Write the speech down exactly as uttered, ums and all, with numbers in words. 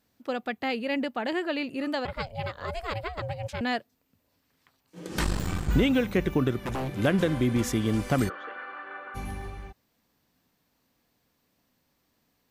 புறப்பட்ட இரண்டு படகுகளில் இருந்தவர்கள் என அதிகாரிகள் நம்புகின்றனர். நீங்கள் கேட்டுக்கொண்டிருப்பது லண்டன் பிபிசியின் தமிழ்.